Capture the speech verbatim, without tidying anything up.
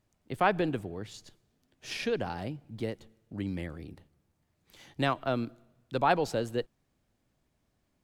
If I've been divorced, should I get remarried? Now, um, the Bible says that